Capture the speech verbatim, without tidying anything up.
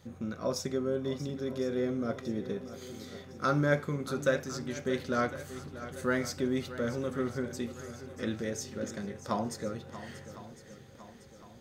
Außergewöhnlich niedrige R E M-Aktivität. Anmerkung: Zur Zeit dieses Gesprächs lag Franks Gewicht bei hundertfünfundfünfzig L B S, ich weiß gar nicht, Pounds, glaube ich.